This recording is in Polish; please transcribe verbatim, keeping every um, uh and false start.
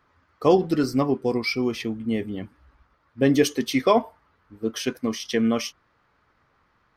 Kołdry znowu poruszyły się gniewnie. — Będziesz ty cicho? — wykrzyknął z ciemności.